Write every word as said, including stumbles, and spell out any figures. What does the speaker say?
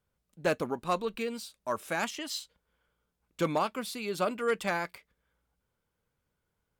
that the Republicans are fascists, democracy is under attack,